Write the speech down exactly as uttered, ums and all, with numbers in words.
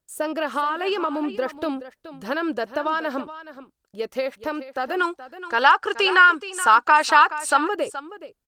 सङ्ग्रहालयममुं द्रष्टुं धनं दत्तवानहम्। यथेष्टं तदनु कलाकृतीनां साकाशात् संवदे।